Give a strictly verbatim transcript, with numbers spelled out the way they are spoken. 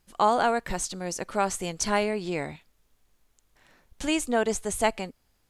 all our customers across the entire year. Please notice the second